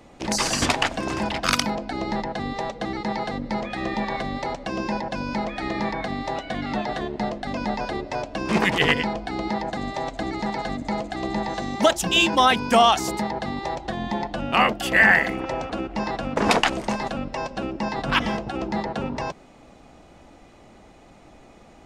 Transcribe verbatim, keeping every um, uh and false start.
Let's eat my dust! Okay!